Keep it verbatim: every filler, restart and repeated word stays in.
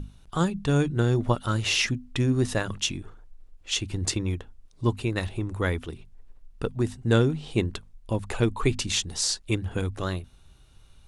I don't know what I should do without you, she continued, looking at him gravely, but with no hint of coquettishness in her glance.